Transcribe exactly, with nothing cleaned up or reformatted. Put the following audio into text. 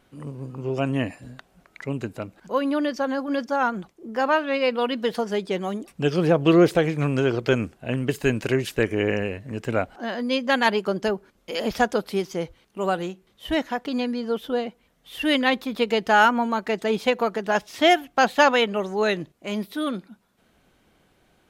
Gugaine, trontetan. Oin honetan egunetan, gabarre hori bezatzen oin. Dekotia buru ez dakit non dekoten, hainbeste entrevistek getela. Ni danari konteu, ezatotzietze, lobari. Zue jakinen bidu zue, zuen haitxitek eta amomak eta izekoak eta zer pasaben orduen, entzun.